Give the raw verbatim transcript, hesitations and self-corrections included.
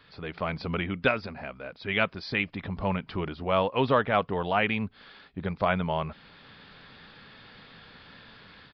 So they find somebody who doesn't have that. So you got the safety component to it as well. Ozark Outdoor Lighting, you can find them on